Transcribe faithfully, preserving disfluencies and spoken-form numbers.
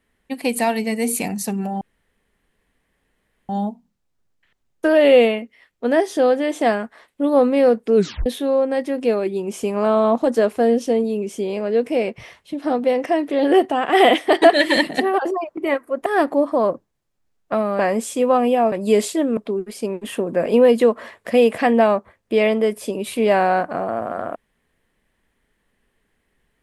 又可以知道人家在想什么。对，我那时候就想，如果没有读书，那就给我隐形了，或者分身隐形，我就可以去旁边看别人的答案，就好像有点不大。过后，嗯，蛮希望要也是蛮读心术的，因为就可以看到别人的情绪啊，呃，